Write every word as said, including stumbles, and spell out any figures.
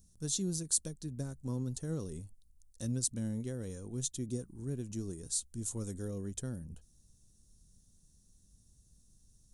but she was expected back momentarily, and Miss Berengaria wished to get rid of Julius before the girl returned.